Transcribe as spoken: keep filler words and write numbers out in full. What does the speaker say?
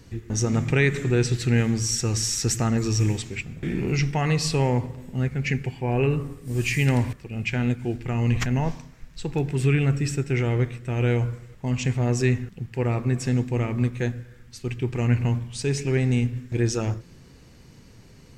za naprej, tako da jaz ocenjujem za sestanek za zelo uspešen. Župani so na nek način pohvalili večino torej načelnikov upravnih enot, so pa opozorili na tiste težave, ki tarejo v končni fazi uporabnice in uporabnike storitev upravnih enot v vsej Sloveniji. Gre za